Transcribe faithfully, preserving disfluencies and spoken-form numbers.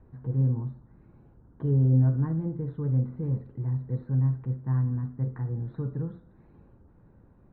Queremos, que normalmente suelen ser las personas que están más cerca de nosotros,